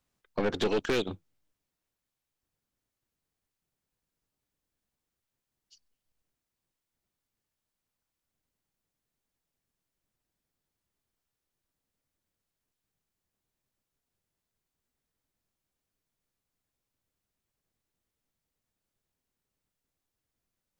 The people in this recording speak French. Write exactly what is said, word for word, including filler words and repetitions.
avec du recul.